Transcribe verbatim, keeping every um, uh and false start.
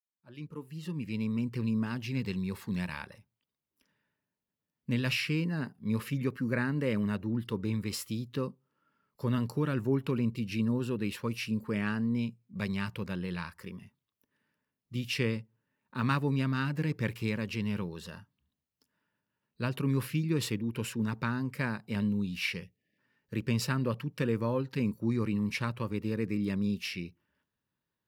All'improvviso mi viene in mente un'immagine del mio funerale. Nella scena mio figlio più grande è un adulto ben vestito, con ancora il volto lentigginoso dei suoi cinque anni bagnato dalle lacrime. Dice: «Amavo mia madre perché era generosa». L'altro mio figlio è seduto su una panca e annuisce, ripensando a tutte le volte in cui ho rinunciato a vedere degli amici,